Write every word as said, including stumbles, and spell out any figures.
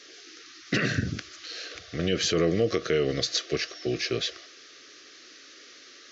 Мне все равно, какая у нас цепочка получилась.